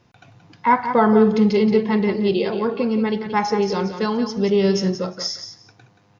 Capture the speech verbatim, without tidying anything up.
Akbar moved into independent media, working in many capacities on films, videos and books.